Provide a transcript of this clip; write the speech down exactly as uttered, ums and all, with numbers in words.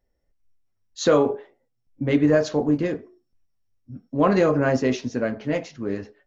So maybe that's what we do. One of the organizations that I'm connected with